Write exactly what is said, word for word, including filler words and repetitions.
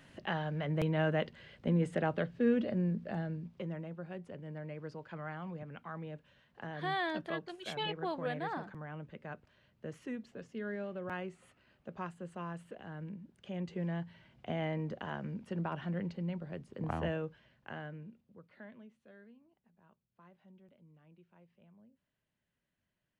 um, and they know that they need to set out their food and um, in their neighborhoods, and then their neighbors will come around. We have an army of, um, of folks, uh, neighborhood coordinators will come around and pick up the soups, the cereal, the rice, the pasta sauce, um, canned tuna, and um, it's in about one hundred ten neighborhoods. And wow. so um, we're currently serving about five hundred ninety-five families.